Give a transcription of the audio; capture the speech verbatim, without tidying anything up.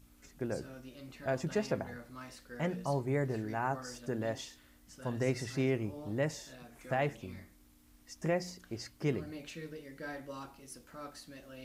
Leuk. Uh, succes daarbij. En alweer de laatste les van deze serie, les vijftien. Stress is killing.